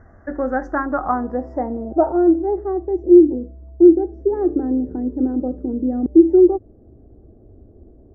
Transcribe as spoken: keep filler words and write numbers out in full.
گذاشتند و آندره شنید و آندره حرفش این بود: اونجا چی از من میخواین که من با تون بیام؟ ایشون گفت